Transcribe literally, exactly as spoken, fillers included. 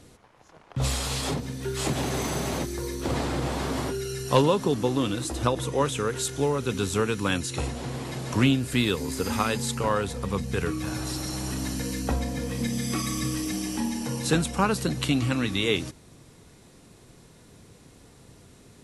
A local balloonist helps Orser explore the deserted landscape, green fields that hide scars of a bitter past. Since Protestant King Henry the Eighth